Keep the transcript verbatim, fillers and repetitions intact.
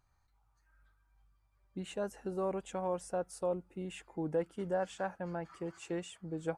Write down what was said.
بیش از هزار و چهارصد سال پیش کودکی در شهر مکه چشم به جهان